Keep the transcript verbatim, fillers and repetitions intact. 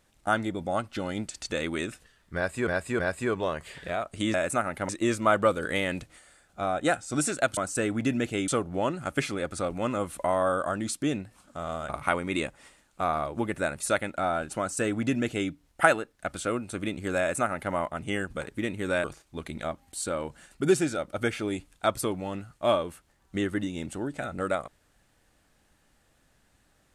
I'm Gabe LeBlanc, joined today with Matthew, Matthew, Matthew LeBlanc. Yeah, he's, uh, it's not going to come. He is my brother, and uh, yeah, so this is episode, I want to say, we did make a episode one, officially episode one of our, our new spin, uh, Highway Media. Uh, we'll get to that in a second. Uh, I just want to say we did make a pilot episode, so if you didn't hear that, it's not going to come out on here, but if you didn't hear that, worth looking up. So, but this is uh, officially episode one of Media Video Games, where we kind of nerd out.